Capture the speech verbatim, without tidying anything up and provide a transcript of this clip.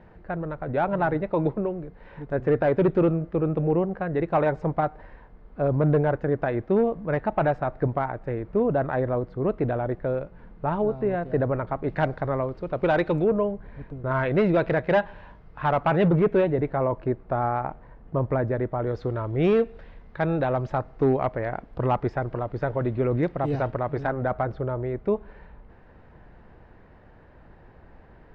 kan menangkap, jangan larinya ke gunung gitu. Nah, cerita itu diturun-turun-temurunkan. Jadi kalau yang sempat e, mendengar cerita itu, mereka pada saat gempa Aceh itu dan air laut surut tidak lari ke laut, laut ya, ya, tidak menangkap ikan karena laut surut, tapi lari ke gunung. Betul. Nah ini juga kira-kira harapannya begitu ya. Jadi kalau kita mempelajari paleotsunami, kan dalam satu apa ya perlapisan-perlapisan, kalau di geologi perlapisan-perlapisan ya, endapan tsunami itu